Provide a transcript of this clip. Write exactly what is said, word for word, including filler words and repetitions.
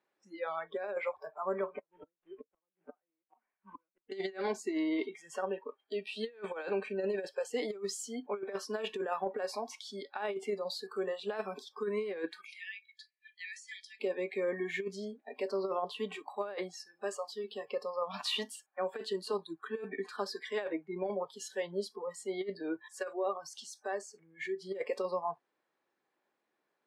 C'est un gars, genre, t'as pas le droit de le regarder dans les yeux, t'as pas le droit de parler. Évidemment, c'est exacerbé, quoi. Et puis, euh, voilà, donc une année va se passer. Il y a aussi le personnage de la remplaçante qui a été dans ce collège-là, enfin, qui connaît euh, toutes les règles et tout. Il y a aussi un truc avec euh, le jeudi à quatorze heures vingt-huit, je crois, et il se passe un truc à quatorze heures vingt-huit. Et en fait, il y a une sorte de club ultra secret avec des membres qui se réunissent pour essayer de savoir ce qui se passe le jeudi à quatorze heures vingt-huit.